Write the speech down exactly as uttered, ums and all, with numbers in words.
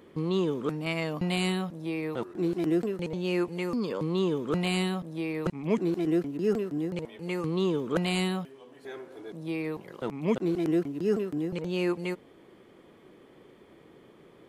New, new, new, you, new, new, new, new, new, new, new, you, new, new, new, new, new, new, new, you, new, new, new, new, new, new.